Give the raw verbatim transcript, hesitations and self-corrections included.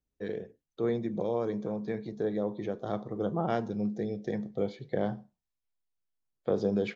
Estou indo embora, então eu tenho que entregar o que já estava programado, não tenho tempo para ficar fazendo as